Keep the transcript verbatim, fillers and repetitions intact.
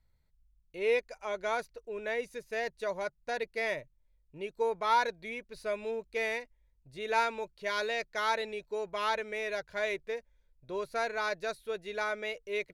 एक अगस्त उन्नैस सय चौहत्तरिकेँ, निकोबार द्वीप समूहकेँ जिला मुख्यालय कार निकोबारमे रखैत दोसर राजस्व जिलामे एक टा द्वीप समूह बना देल गेल।